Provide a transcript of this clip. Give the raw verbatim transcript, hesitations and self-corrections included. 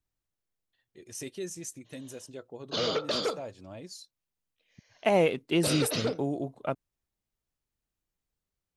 Eu sei que existem tênis assim de acordo com a necessidade, não é isso? É, existem. O, o- a